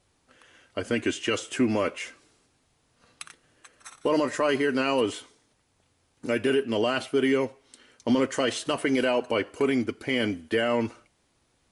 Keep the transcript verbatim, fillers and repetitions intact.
I think it's just too much. What I'm going to try here now is, I did it in the last video, I'm going to try snuffing it out by putting the pan down